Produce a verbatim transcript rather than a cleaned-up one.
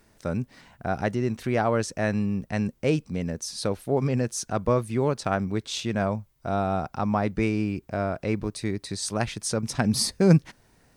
Uh, I did in three hours and, and eight minutes, so four minutes above your time, which, you know, uh, I might be uh, able to, to slash it sometime soon.